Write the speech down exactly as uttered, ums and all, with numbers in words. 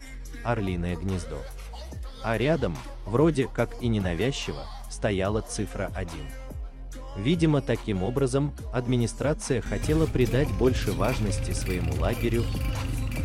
Орлиное гнездо. А рядом, вроде как и ненавязчиво, стояла цифра один. Видимо, таким образом администрация хотела придать больше важности своему лагерю